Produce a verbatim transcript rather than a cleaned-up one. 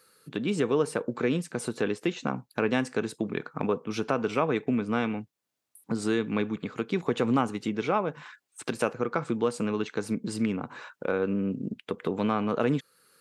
Тоді з'явилася Українська Соціалістична Радянська Республіка, або вже та держава, яку ми знаємо з майбутніх років, хоча в назві тієї держави в тридцятих роках відбулася невеличка зміна. Тобто вона раніше